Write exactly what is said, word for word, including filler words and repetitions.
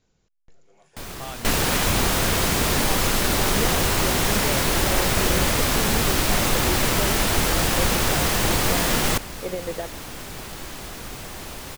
It ended up